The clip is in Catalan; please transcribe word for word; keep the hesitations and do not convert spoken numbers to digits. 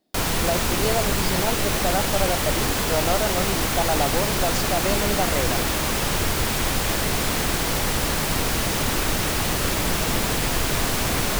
L'autoria de l'original pot quedar fora de perill, però alhora no limitar la labor dels que venen darrere.